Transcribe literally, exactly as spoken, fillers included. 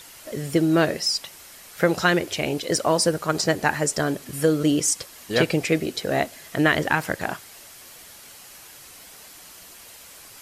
the most from climate change is also the continent that has done the least yeah. to contribute to it, and that is Africa.